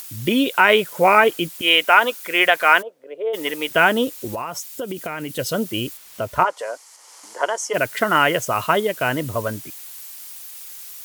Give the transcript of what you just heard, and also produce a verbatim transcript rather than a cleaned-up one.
D ऐ Y इत्येतानि क्रीडकानि गृहे निर्मितानि वास्तविकानि च सन्ति तथा च धनस्य रक्षणाय साहाय्यकानि भवन्ति।